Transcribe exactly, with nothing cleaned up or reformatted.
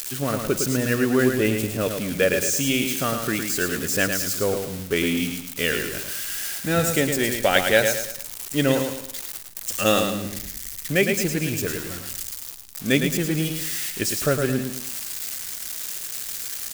Just want to put cement everywhere they can help you. That is C H Concrete, serving the San Francisco Bay Area. Now let's get into today's podcast. You know, um, negativity is everywhere. Negativity is prevalent